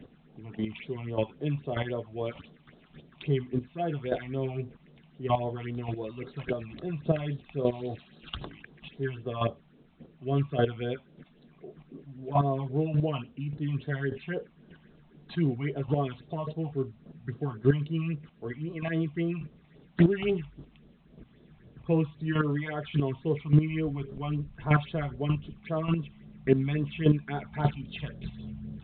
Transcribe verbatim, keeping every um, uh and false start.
I'm going to be showing you all the inside of what came inside of it. I know you all already know what it looks like on the inside, so here's the one side of it. Uh, rule one, eat the entire chip. Two, wait as long as possible for before drinking or eating anything. Three, post your reaction on social media with one hashtag one chip challenge and mention at Packy Chips.